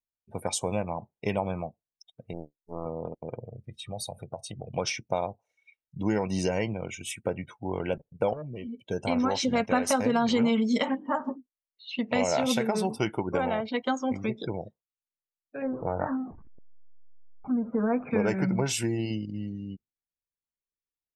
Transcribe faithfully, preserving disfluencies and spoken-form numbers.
On peut faire soi-même, hein, énormément. Et euh, effectivement, ça en fait partie. Bon, moi, je suis pas doué en design, je suis pas du tout euh, là-dedans, mais peut-être un jour. Et moi, j'irais pas faire de l'ingénierie. Je suis pas voilà, sûre. Chacun de... son truc, au bout d'un moment. Voilà, chacun son Exactement. truc. Euh, voilà. Mais c'est vrai que. Voilà, écoute, moi, je vais.